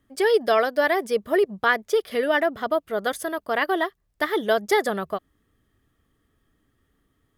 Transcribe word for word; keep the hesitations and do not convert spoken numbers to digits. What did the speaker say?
ଜୟୀ ଦଳ ଦ୍ୱାରା ଯେଭଳି ବାଜେ ଖେଳୁଆଡ଼ ଭାବ ପ୍ରଦର୍ଶନ କରାଗଲା, ତାହା ଲଜ୍ଜାଜନକ।